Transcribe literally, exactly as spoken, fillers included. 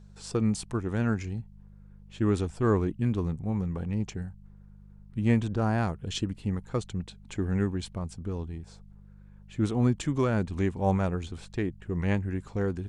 sudden spurt of energy, she was a thoroughly indolent woman by nature, began to die out as she became accustomed to her new responsibilities. She was only too glad to leave all matters of state to a man who declared that